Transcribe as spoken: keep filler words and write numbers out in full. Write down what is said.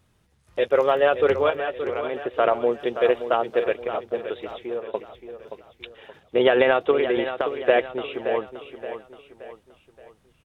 E per un allenatore come me sicuramente sarà molto interessante, perché appunto si sfidano degli allenatori, degli staff tecnici molto